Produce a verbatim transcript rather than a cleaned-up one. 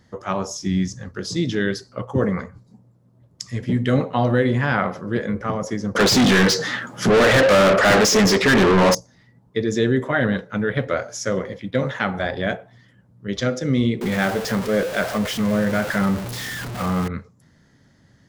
policies and procedures accordingly. If you don't already have written policies and procedures for HIPAA privacy and security rules, it is a requirement under HIPAA. So if you don't have that yet, reach out to me. We have a template at functional lawyer dot com. Um,